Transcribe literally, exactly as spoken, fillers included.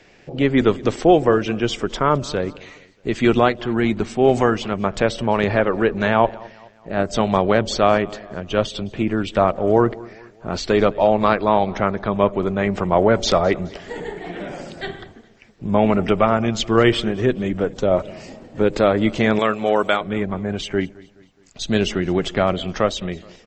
I'll give you the, the full version just for time's sake. If you would like to read the full version of my testimony, I have it written out. Uh, it's on my website, uh, justin peters dot org. I stayed up all night long trying to come up with a name for my website. And moment of divine inspiration, it hit me. But uh, but uh, you can learn more about me and my ministry. This ministry to which God has entrusted me.